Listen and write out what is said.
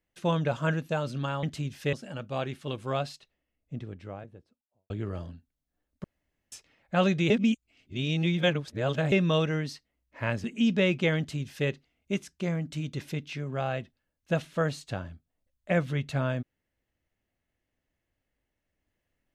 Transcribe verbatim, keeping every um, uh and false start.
Formed a hundred thousand mile teed fins and a body full of rust into a drive that's all your own. L E D Motors has the eBay Guaranteed Fit. It's guaranteed to fit your ride the first time, every time.